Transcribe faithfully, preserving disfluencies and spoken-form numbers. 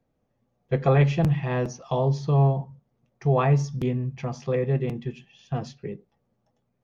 The collection has also twice been translated into Sanskrit.